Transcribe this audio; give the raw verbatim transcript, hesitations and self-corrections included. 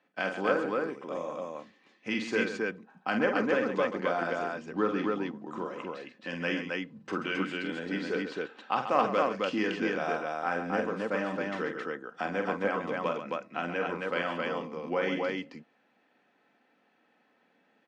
athletically. Uh, he said, he said I never, I never think, think about the guys that really, really were great, great and they, and they produced. produced and he, said, he said, I thought I about the kids that, that I, I never, I never found, found the trigger. trigger. I never I found, found the button. button. I never, I never found, found the way, way to